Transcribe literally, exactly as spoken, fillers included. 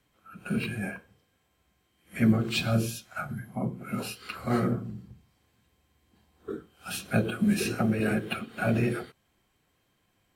Protože mimo čas, a mimo prostor. A jsme to my sami, a je to tady.